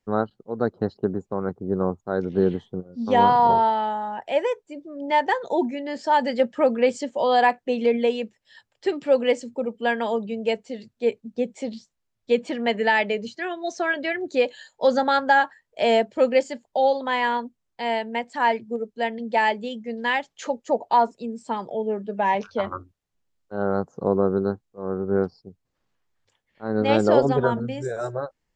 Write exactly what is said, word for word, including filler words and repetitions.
var. O da keşke bir sonraki gün olsaydı diye düşünüyorum ama o. Ya evet, neden o günü sadece progresif olarak belirleyip tüm progresif gruplarına o gün getir ge- getir getirmediler diye düşünüyorum, ama sonra diyorum ki o zaman da e, progresif olmayan e, metal gruplarının geldiği günler çok çok az insan olurdu belki. Evet, olabilir. Doğru diyorsun. Aynen öyle. Neyse, o O biraz zaman üzüyor biz ama.